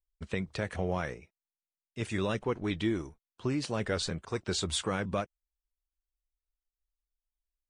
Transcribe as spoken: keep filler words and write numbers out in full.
ThinkTech Hawaii. If you like what we do, please like us and click the subscribe button.